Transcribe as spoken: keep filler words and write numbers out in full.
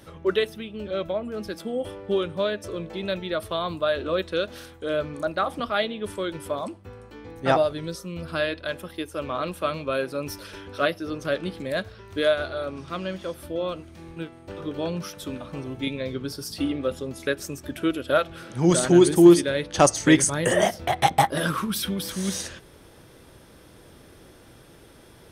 Und deswegen äh, bauen wir uns jetzt hoch, holen Holz und gehen dann wieder farmen, weil, Leute, ähm, man darf noch einige Folgen farmen. Ja. Aber wir müssen halt einfach jetzt dann mal anfangen, weil sonst reicht es uns halt nicht mehr. Wir ähm, haben nämlich auch vor, eine Revanche zu machen, so gegen ein gewisses Team, was uns letztens getötet hat. Hust, hust, hust, Just Freaks. Äh, hust, hust, hust.